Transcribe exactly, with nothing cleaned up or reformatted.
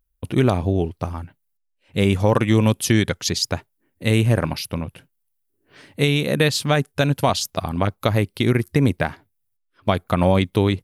ylähuultaan. Ei horjunut syytöksistä, ei hermostunut. Ei edes väittänyt vastaan, vaikka Heikki yritti mitä. Vaikka noitui,